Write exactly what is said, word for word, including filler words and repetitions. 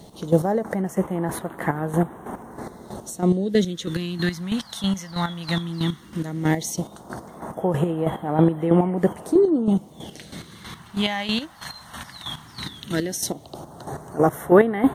Que dia vale a pena você ter na sua casa. Essa muda, gente, eu ganhei em dois mil e quinze de uma amiga minha, da Márcia Correia. Ela me deu uma muda pequenininha. E aí, olha só. Ela foi, né?